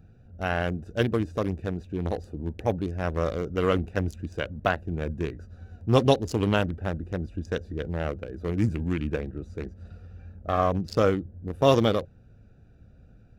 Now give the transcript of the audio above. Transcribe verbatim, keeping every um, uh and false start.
And anybody studying chemistry in Oxford would probably have a, a, their own chemistry set back in their digs. Not not the sort of namby-pamby chemistry sets you get nowadays. I mean, these are really dangerous things. Um, so my father met up